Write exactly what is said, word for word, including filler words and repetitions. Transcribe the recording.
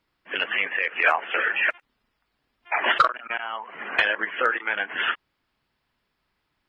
Tennessee Safety Officer. Starting now and every thirty minutes.